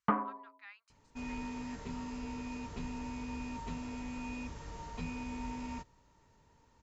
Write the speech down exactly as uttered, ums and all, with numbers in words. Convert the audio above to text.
I'm not going to